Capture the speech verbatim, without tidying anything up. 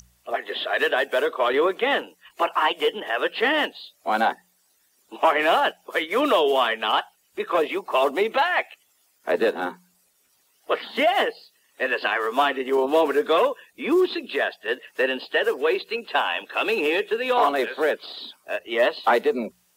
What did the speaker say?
Well, I decided I'd better call you again, but I didn't have a chance. Why not? Why not? Well, you know why not. Because you called me back. I did, huh? Well, yes. And as I reminded you a moment ago, you suggested that instead of wasting time coming here to the office... Only Fritz. Uh, yes? I didn't